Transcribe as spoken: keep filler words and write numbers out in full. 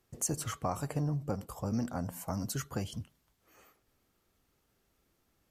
Sätze zur Spracherkennung beim Träumen anfangen zu sprechen.